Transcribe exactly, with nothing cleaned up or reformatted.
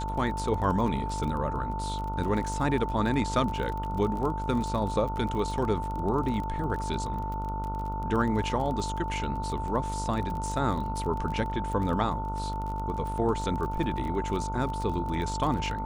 quite so harmonious in their utterance, and when excited upon any subject, would work themselves up into a sort of wordy paroxysm, during which all descriptions of rough-sided sounds were projected from their mouths, with a force and rapidity which was absolutely astonishing.